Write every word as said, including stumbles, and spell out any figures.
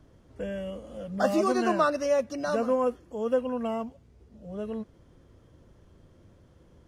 ਅਸੀਂ ਉਹਦੇ ਤੋਂ ਮੰਗਦੇ ਆ ਕਿੰਨਾ ਜਦੋਂ ਉਹਦੇ ਕੋਲੋਂ ਨਾਮ ਉਹਦੇ ਕੋਲ